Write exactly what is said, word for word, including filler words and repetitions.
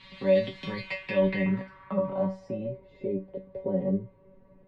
Red brick building of a C-shaped plan.